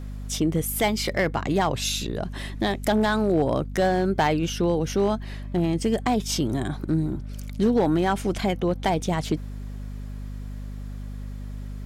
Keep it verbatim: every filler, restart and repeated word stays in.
琴的三十二把钥匙啊。那刚刚我跟白瑜说，我说，嗯，这个爱情啊，嗯，如果我们要付太多代价去